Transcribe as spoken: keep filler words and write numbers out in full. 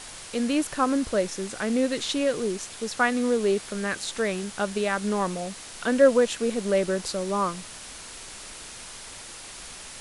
In these commonplaces I knew that she at least was finding relief from that strain of the abnormal under which we had labored so long.